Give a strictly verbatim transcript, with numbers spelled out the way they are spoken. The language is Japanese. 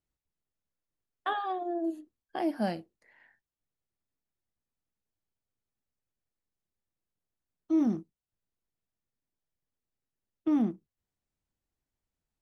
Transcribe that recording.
ああ、はいはい。うん、うん。